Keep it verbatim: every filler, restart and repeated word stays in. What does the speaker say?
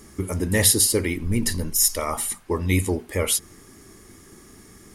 and the necessary maintenance staff were naval personnel.